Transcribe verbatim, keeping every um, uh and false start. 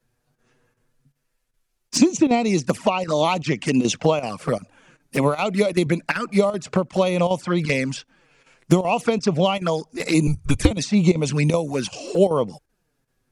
Cincinnati has defied logic in this playoff run. They were out. They've been out yards per play in all three games. Their offensive line in the Tennessee game, as we know, was horrible.